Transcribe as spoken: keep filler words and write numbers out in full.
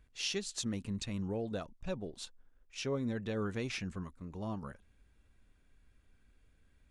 Schists may contain rolled-out pebbles, showing their derivation from a conglomerate.